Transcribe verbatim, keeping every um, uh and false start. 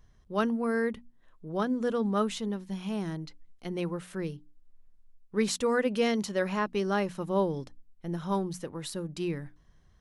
One word, one little motion of the hand, and they were free, restored again to their happy life of old and the homes that were so dear.